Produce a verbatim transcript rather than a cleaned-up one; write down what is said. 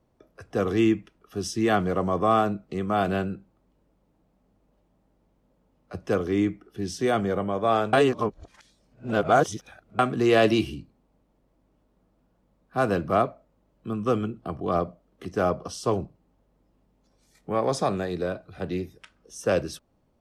الترغيب في صيام رمضان إيمانا الترغيب في صيام رمضان أيضا نبات لياليه. هذا الباب من ضمن أبواب كتاب الصوم، ووصلنا إلى الحديث السادس.